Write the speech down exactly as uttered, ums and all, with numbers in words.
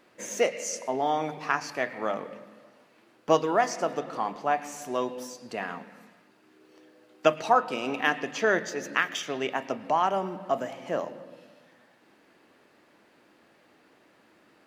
sits along Paskek Road, but the rest of the complex slopes down. The parking at the church is actually at the bottom of a hill.